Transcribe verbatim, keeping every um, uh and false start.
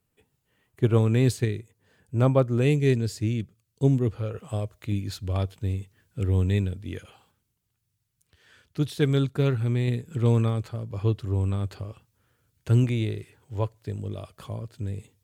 کہ رونے سے نہ بدلیں گے نصیب، عمر بھر آپ کی اس بات نے رونے نہ دیا۔ تجھ سے مل کر ہمیں رونا تھا، بہت رونا تھا، تنگی وقت ملاقات نے